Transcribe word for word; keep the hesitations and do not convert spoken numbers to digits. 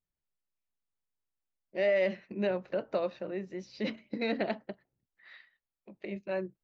É, não, pra TOEFL ela existe. Vou pensar.